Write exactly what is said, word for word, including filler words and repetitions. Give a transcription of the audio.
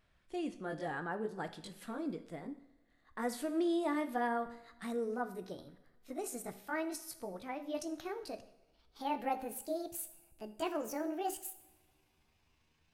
Faith, madame, I would like you to find it then. As for me, I vow I love the game, for this is the finest sport I have yet encountered. Hairbreadth escapes, the devil's own risks,